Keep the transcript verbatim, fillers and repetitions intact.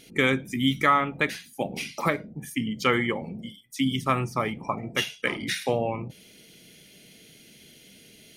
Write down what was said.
腳趾間的縫隙是最容易滋生細菌的地方。